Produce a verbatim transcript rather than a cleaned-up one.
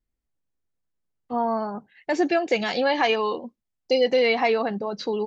哦，但是不用紧啊，因为还有，对对对对，还有很多出路。